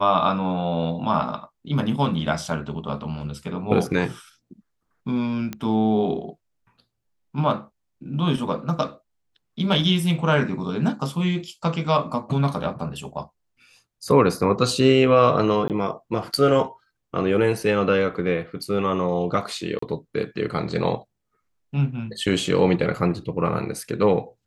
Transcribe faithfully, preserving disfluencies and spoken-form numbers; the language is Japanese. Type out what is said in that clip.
は、あの、まあ、今日本にいらっしゃるということだと思うんですけども、そうですね。うーんと、まあ、どうでしょうか。なんか、今イギリスに来られるということで、なんかそういうきっかけが学校の中であったんでしょうか。そうですね。私は、あの、今、まあ、普通の、あの、よねん生の大学で、普通の、あの、学士を取ってっていう感じの、うんうん。修士をみたいな感じのところなんですけど、